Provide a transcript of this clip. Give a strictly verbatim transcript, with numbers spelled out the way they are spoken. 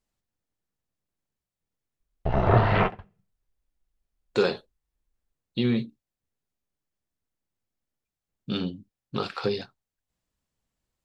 对，因为嗯，那可以啊。